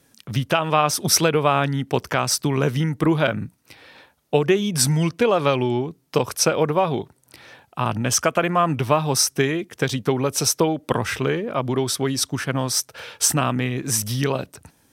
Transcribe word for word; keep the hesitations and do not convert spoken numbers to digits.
Vítám vás u sledování podcastu Levým pruhem. Odejít z multilevelu, to chce odvahu. A dneska tady mám dva hosty, kteří touhle cestou prošli a budou svoji zkušenost s námi sdílet.